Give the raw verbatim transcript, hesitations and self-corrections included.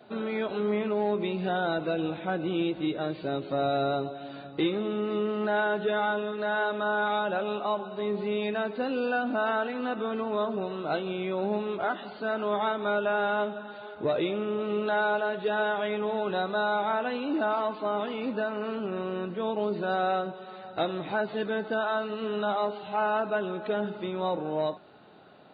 يؤمنوا بهذا الحديث أسفا إنا جعلنا ما على الأرض زينة لها لنبلوهم أيهم أحسن عملا وإنا لجاعلون ما عليها صعيدا جرزا أم حسبت أن أصحاب الكهف والرقيم